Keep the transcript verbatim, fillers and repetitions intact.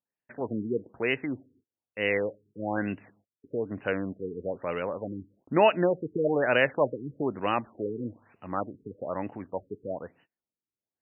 was in weird places, uh, and Torgan Towns is actually a relative of me. Not necessarily a wrestler, but also Drab Florence, a magic trick at her uncle's birthday party.